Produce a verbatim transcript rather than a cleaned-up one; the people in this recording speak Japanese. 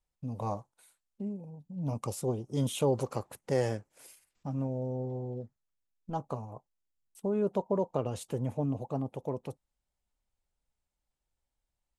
のが、うんなんかすごい印象深くて、あのーなんか、そういうところからして日本の他のところと